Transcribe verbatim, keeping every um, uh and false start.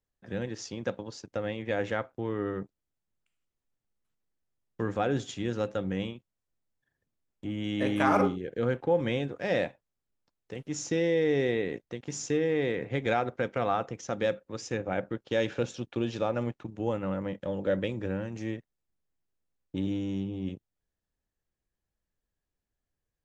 grande assim, dá pra você também viajar por, por vários dias lá também. É caro? E eu recomendo, é, tem que ser, tem que ser regrado pra ir pra lá, tem que saber a época que você vai, porque a infraestrutura de lá não é muito boa, não. É uma- é um lugar bem grande e